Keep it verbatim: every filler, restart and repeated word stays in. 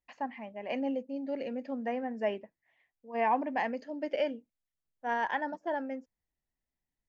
أحسن حاجة، لإن الاتنين دول قيمتهم دايمًا زايدة، وعمر ما قيمتهم بتقل. فأنا مثلًا من